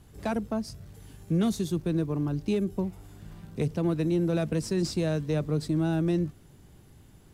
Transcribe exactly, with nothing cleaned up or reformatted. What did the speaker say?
carpas, no se suspende por mal tiempo, estamos teniendo la presencia de aproximadamente